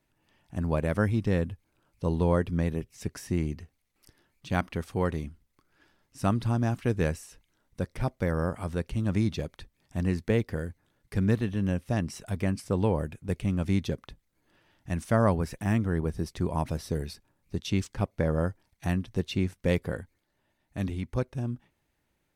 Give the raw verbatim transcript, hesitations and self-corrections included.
And whatever he did, the Lord made it succeed. Chapter forty. Sometime after this, the cupbearer of the king of Egypt and his baker committed an offense against the Lord, the king of Egypt. And Pharaoh was angry with his two officers, the chief cupbearer and the chief baker, and he put them